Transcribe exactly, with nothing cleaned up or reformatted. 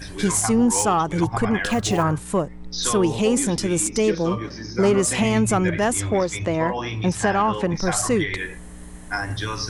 He soon saw that he couldn't catch it on foot, so he hastened to the stable, laid his hands on the best horse there, and set off in pursuit.